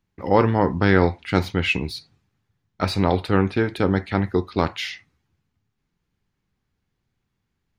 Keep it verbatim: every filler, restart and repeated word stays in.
automobile transmissions, as an alternative to a mechanical clutch.